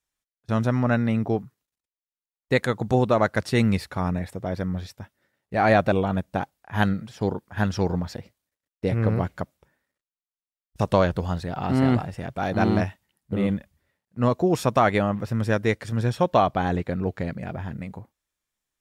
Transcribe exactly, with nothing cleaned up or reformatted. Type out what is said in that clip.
se on semmoinen niinku, tiedätkö, kun puhutaan vaikka Džengis Khaneista tai semmosista, ja ajatellaan, että hän, sur, hän surmasi, tiedätkö, mm. vaikka satoja tuhansia aasialaisia mm. tai tälleen, mm. niin nuo kuusisataakin on semmoisia, tiedätkö, semmoisia sotapäällikön lukemia vähän niin kuin